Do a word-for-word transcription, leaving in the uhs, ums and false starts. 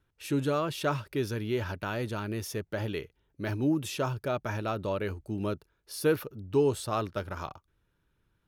شجاع شاہ کے ذریعے ہٹائے جانے سے پہلے محمود شاہ کا پہلا دور حکومت صرف دو سال تک رہا۔